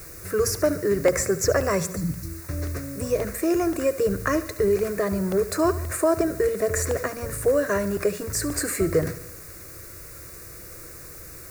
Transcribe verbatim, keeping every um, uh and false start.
Fluss beim Ölwechsel zu erleichtern. Wir empfehlen dir, dem Altöl in deinem Motor vor dem Ölwechsel einen Vorreiniger hinzuzufügen.